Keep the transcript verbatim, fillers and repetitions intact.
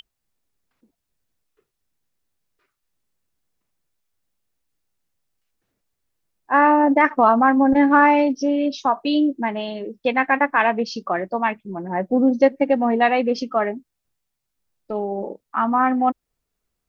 আহ দেখো, আমার মনে হয় যে শপিং মানে কেনাকাটা কারা বেশি করে, তোমার কি মনে হয়? পুরুষদের থেকে মহিলারাই বেশি করেন। তো আমার মনে